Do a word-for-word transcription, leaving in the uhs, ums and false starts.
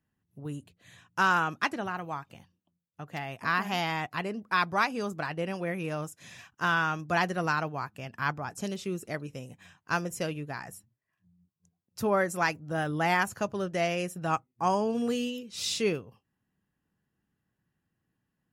week. Um, I did a lot of walking. Okay. okay. I had, I didn't, I brought heels, but I didn't wear heels. Um, but I did a lot of walking. I brought tennis shoes, everything. I'm going to tell you guys, towards like the last couple of days, the only shoe